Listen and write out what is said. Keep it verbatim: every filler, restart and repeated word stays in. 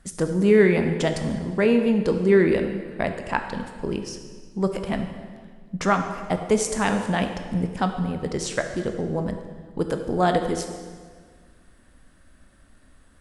This delirium, gentlemen, raving delirium, cried the captain of police. Look at him. Drunk at this time of night in the company of a disreputable woman, with the blood of his